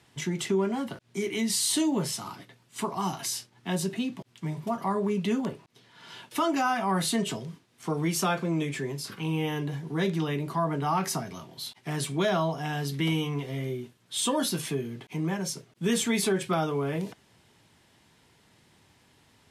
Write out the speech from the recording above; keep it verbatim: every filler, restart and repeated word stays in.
to another. It is suicide for us as a people. I mean, what are we doing? Fungi are essential for recycling nutrients and regulating carbon dioxide levels, as well as being a source of food in medicine. This research, by the way,